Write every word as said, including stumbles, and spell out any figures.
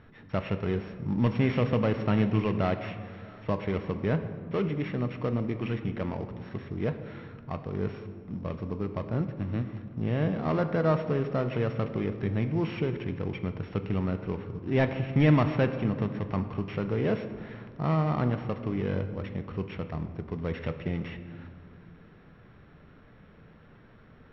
Zawsze to jest, mocniejsza osoba jest w stanie dużo dać słabszej osobie. To dziwi się na przykład na biegu rzeźnika mało kto stosuje, a to jest bardzo dobry patent. Mhm. Nie, ale teraz to jest tak, że ja startuję w tych najdłuższych, czyli załóżmy te sto kilometrów. Jak ich nie ma setki, no to co tam krótszego jest, a Ania startuje właśnie krótsze tam typu dwadzieścia pięć